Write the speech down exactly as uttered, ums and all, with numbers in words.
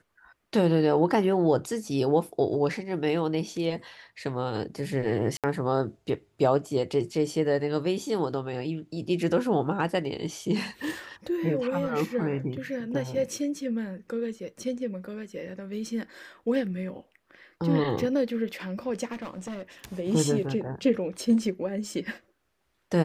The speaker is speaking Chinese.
对对对，我感觉我自己，我我我甚至没有那些什么，就是像什么表表姐这这些的那个微信我都没有，一一一直都是我妈在联系，所对，我以他们会也是，就是联系。对，那些亲戚们、哥哥姐、亲戚们、哥哥姐姐的微信，我也没有，就是嗯，真的就是全靠家长在维对对系这对对。这种亲戚关系。